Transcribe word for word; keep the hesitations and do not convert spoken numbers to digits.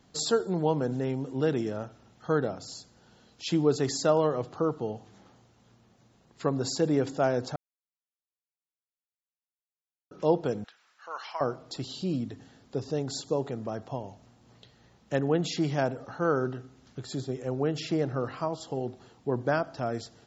certain woman named Lydia heard us. She was a seller of purple from the city of Thyatira. Opened her heart to heed the things spoken by Paul. And when she had heard, excuse me, and when she and her household were baptized,